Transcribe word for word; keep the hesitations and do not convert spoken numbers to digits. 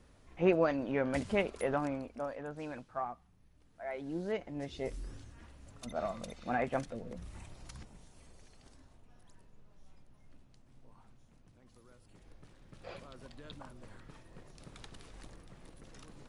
I hate when your medkit it don't even, it doesn't even prop. Like I use it and this shit comes out all the way when I jumped away. Thanks for rescue. There's a dead man there.